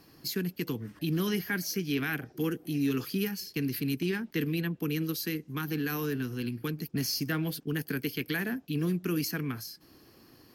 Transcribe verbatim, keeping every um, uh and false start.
decisiones que tomen y no dejarse llevar por ideologías que en definitiva terminan poniéndose más del lado de los delincuentes. Necesitamos una estrategia clara y no improvisar más.